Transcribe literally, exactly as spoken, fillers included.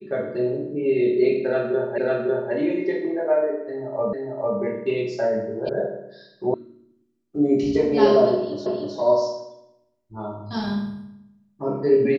करते हैं कि एक तरफ जो है तरफ जो है हरी वाली चटनी लगा देते हैं और और ब्रेड के एक साइड जो है वो मीठी चटनी लाल लगा वाली। देते हैं सॉस। हाँ, हाँ और फिर